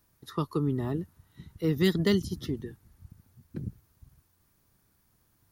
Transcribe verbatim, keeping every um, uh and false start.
Le territoire communal est vers d'altitude.